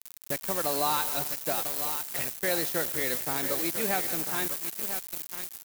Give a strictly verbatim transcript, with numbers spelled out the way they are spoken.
that covered a lot of stuff in a fairly short period of time, but we do have some time.